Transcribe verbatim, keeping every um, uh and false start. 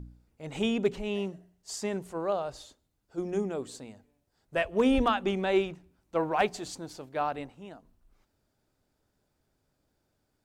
And He became sin for us who knew no sin, that we might be made the righteousness of God in Him.